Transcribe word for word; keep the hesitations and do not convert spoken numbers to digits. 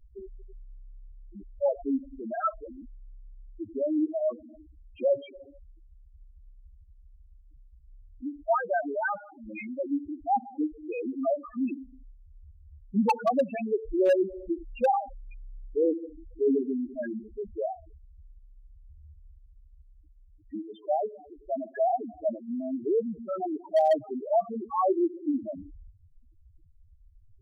That leads to happen the day of judgment. You find out last name that you can have this day of peace. He will come again with grace to judge if they live in the end of the death. Jesus Christ, the Son of God, the Son of Man, will return on the clouds, and every eye will see him.